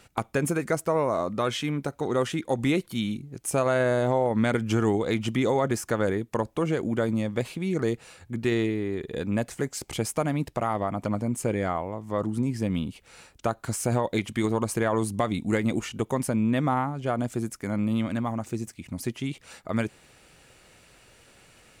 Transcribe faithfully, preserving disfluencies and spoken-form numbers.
A ten se teďka stal dalším takovou další obětí celého mergeru H B O a Discovery, protože údajně ve chvíli, kdy Netflix přestane mít práva na tenhle ten seriál v různých zemích, tak se ho H B O tohoto seriálu zbaví. Údajně už dokonce nemá žádné fyzické, nemá ho na fyzických nosičích.